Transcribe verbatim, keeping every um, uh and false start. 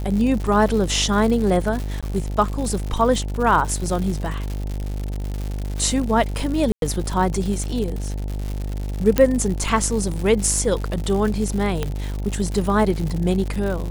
A new bridle of shining leather with buckles of polished brass was on his back. Two white camellias were tied to his ears. Ribbons and tassels of red silk adorned his mane, which was divided into many curls.